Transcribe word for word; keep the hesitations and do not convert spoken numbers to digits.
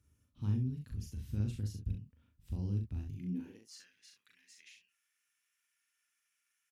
Heimlich was the first recipient, followed by the United Service Organization.